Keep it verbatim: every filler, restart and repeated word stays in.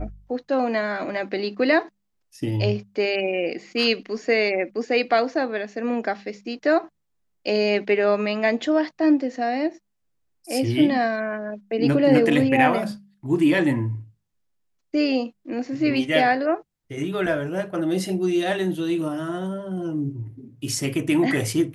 justo una, una película. Sí. Este, sí, puse, puse ahí pausa para hacerme un cafecito, eh, pero me enganchó bastante, ¿sabes? Es ¿Sí? una ¿No, película no de te la Woody Allen. esperabas? Woody Allen. Sí, no sé si viste Mira, algo. te digo la verdad, cuando me dicen Woody Allen, yo digo, ah, y sé que tengo que decir